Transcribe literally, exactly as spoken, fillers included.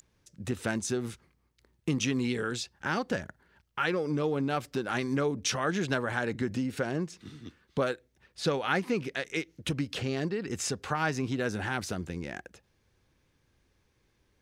defensive engineers out there. I don't know enough that I know Chargers never had a good defense, mm-hmm. but so I think it, to be candid, it's surprising he doesn't have something yet.